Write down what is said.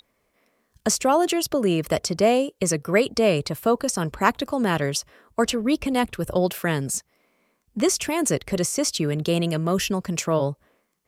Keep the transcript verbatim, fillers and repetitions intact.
Astrologers believe that today is a great day to focus on practical matters or to reconnect with old friends. This transit could assist you in gaining emotional control.